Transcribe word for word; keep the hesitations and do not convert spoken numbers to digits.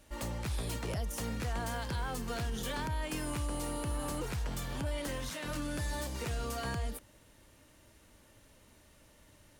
Я тебя обожаю. Мы лежим на кровати.